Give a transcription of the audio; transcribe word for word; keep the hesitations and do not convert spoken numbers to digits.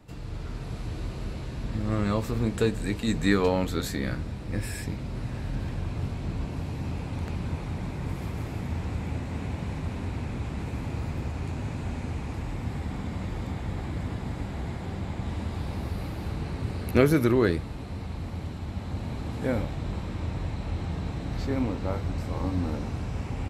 Non, heel veel van die tijd dat ik hier deel waarom zo zie je. Yes, zie. Nou is het rooi. Ja. Zie je maar daar van.